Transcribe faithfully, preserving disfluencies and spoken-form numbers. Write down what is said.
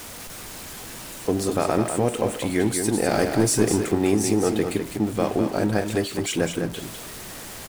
Unsere Antwort auf die jüngsten Ereignisse in Tunesien und Ägypten war uneinheitlich und schleppend.